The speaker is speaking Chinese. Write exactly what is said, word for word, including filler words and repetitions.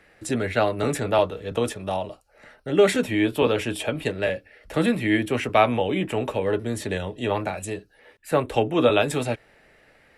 基本上能请到的也都请到了。那乐视体育做的是全品类，腾讯体育就是把某一种口味的冰淇淋一网打尽，像头部的篮球赛